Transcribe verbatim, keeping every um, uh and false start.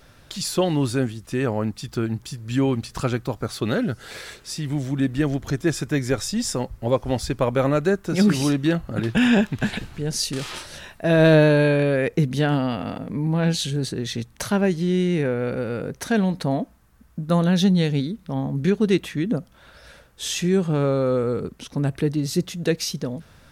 Qui sont nos invités ? Alors une petite, une petite bio, une petite trajectoire personnelle. Si vous voulez bien vous prêter à cet exercice, on va commencer par Bernadette, oui. si vous voulez bien. Allez. Bien sûr. Euh, eh bien, moi, je, j'ai travaillé euh, très longtemps dans l'ingénierie, en bureau d'études, sur euh, ce qu'on appelait des études d'accidents.